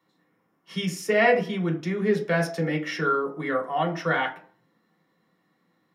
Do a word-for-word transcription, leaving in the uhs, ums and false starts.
He said he would do his best to make sure we are on track